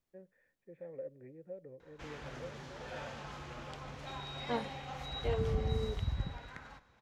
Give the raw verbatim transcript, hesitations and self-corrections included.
chứ, chứ sao lại em nghĩ như thế được? Em bây giờ thành phố em nói là À, em